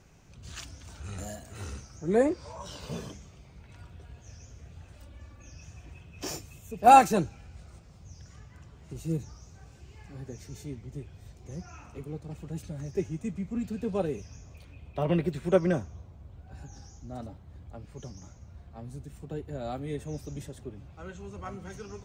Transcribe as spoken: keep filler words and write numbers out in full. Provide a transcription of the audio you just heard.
Rolling. Action. শিশির, দেখ শিশির বিধি দেখ এগুলো তোরা ফুটাইস না, এতে হিতে বিপরীত হইতে পারে। তার মানে কি তুই ফুটাবি না? না না আমি ফুটাবো না, আমি যদি ফুটাই আমি এই সমস্ত বিশ্বাস করি। আমি সমস্ত